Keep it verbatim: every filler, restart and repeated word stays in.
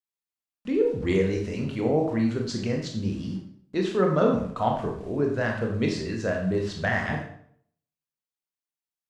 Do you really think your grievance against me is for a moment comparable with that of Missus and Miss Mapp?"